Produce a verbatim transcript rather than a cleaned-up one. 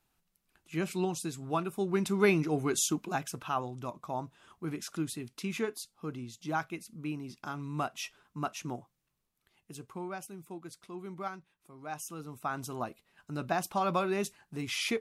They just launched this wonderful winter range over at suplex apparel dot com with exclusive t-shirts, hoodies, jackets, beanies, and much, much more. It's a pro wrestling focused clothing brand for wrestlers and fans alike. And the best part about it is they ship